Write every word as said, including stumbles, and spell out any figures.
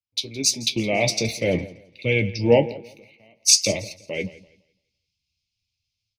to listen to Last F M. Play a drop stuff by